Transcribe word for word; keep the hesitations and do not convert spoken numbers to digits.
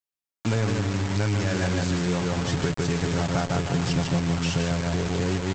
Nagyon nem jellemző a hangsikötségre, a pápáknak vannak saját dolgjai.